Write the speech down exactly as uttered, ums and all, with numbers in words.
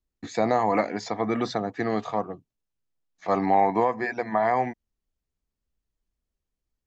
في سنة، هو لأ لسه فاضل له سنتين ويتخرج. فالموضوع بيقلب معاهم.